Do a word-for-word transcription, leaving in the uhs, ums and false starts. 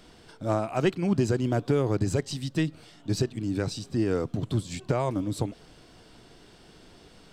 Euh, avec nous, des animateurs des activités de cette université euh, pour tous du Tarn, nous sommes